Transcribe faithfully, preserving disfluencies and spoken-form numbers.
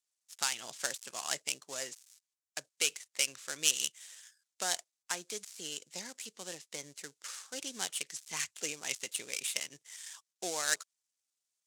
final, first of all, I think was a big thing for me. But I did see there are people that have been through pretty much exactly my situation or